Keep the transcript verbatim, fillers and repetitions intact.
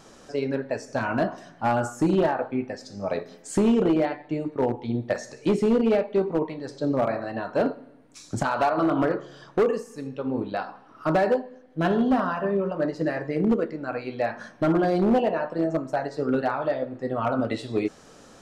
ചെയ്യുന്ന ഒരു ടെസ്റ്റ് ആണ് സി ആർ പി ടെസ്റ്റ് എന്ന് പറയും. C reactive protein test. ഈ സി റിയാക്റ്റീവ് പ്രോട്ടീൻ ടെസ്റ്റ് എന്ന് പറയുന്നതിനകത്ത് സാധാരണ നമ്മൾ ഒരു സിംറ്റമും ഇല്ല, അതായത് നല്ല ആരോഗ്യമുള്ള മനുഷ്യനായിരുന്നു, എന്ത് പറ്റിയെന്നറിയില്ല, നമ്മൾ ഇന്നലെ രാത്രി ഞാൻ സംസാരിച്ചുള്ളൂ, രാവിലെ ആയപ്പോഴത്തേനും ആൾ മരിച്ചുപോയി,